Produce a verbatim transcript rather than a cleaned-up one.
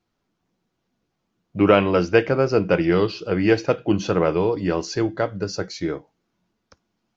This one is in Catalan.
Durant les dècades anteriors havia estat conservador i el seu cap de secció.